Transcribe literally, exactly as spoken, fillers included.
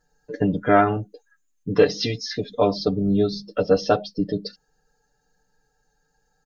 In the ground, the seeds have also been used as a substitute